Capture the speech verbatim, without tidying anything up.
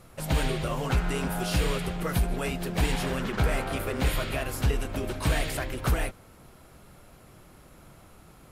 The only thing for sure is the perfect way to binge you on your back. Even if I gotta slither through the cracks, I can crack.